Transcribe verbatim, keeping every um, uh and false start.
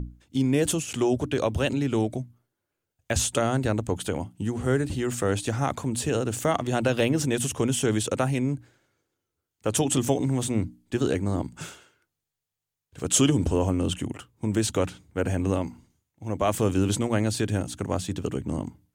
I Nettos logo, det oprindelige logo, er større end de andre bogstaver. You heard it here first. Jeg har kommenteret det før. Vi har endda ringet til Nettos kundeservice, og derhenne, der tog telefonen, hun var sådan, det ved jeg ikke noget om. Det var tydeligt, hun prøvede at holde noget skjult. Hun vidste godt, hvad det handlede om. Hun har bare fået at vide, hvis nogen ringer og siger det her, skal du bare sige, det ved du ikke noget om.